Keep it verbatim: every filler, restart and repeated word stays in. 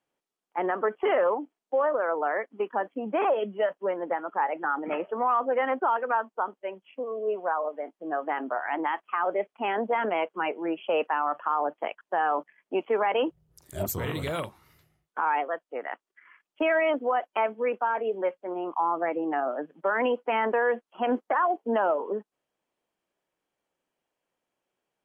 And number two, spoiler alert, because he did just win the Democratic nomination, we're also going to talk about something truly relevant to November, and that's how this pandemic might reshape our politics. So, you two ready? Absolutely. Ready to go. All right, let's do this. Here is what everybody listening already knows. Bernie Sanders himself knows